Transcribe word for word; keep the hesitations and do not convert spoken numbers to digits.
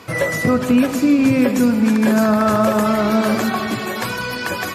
छोटी सी दुनिया